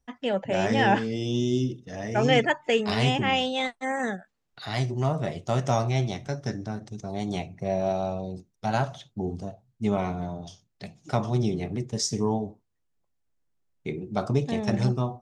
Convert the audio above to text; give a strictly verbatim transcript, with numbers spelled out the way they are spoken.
Các kiểu thế nhở. Đấy, Có người đấy, thất tình ai nghe cũng hay nha. ai cũng nói vậy. Tôi toàn nghe nhạc thất tình thôi, tôi toàn nghe nhạc uh, ballad buồn thôi. Nhưng mà không có nhiều nhạc mít tơ Siro. Kiểu, bạn có biết nhạc Thanh Ừ. Hưng không?